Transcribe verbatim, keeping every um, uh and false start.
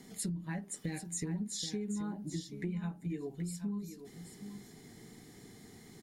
zum Reizreaktionsschema des Behaviorismus